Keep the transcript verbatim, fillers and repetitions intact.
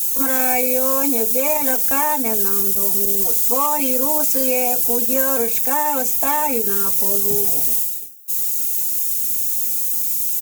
районе велика нам дому, твої руси кудерушка остаю на полу.